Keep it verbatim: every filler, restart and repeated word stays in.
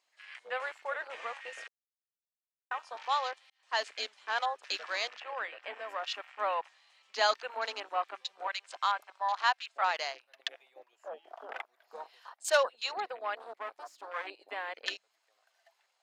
The reporter who broke this Council Mueller has impaneled a grand jury in the Russia probe. Del, good morning and welcome to Mornings on the Mall. Happy Friday. So you were the one who wrote the story that a